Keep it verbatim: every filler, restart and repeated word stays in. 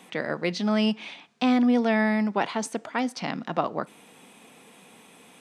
originally, and we learn what has surprised him about work.